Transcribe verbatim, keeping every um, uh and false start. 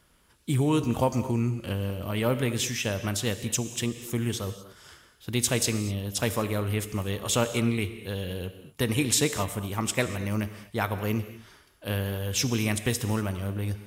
i hovedet, end kroppen kunne. Øh, og i øjeblikket synes jeg, at man ser, at de to ting følges ad. Så det er tre ting, tre folk, jeg vil hæfte mig ved. Og så endelig øh, den helt sikre, fordi ham skal man nævne, Jakob Rene. Øh, Superligans bedste målmand i øjeblikket.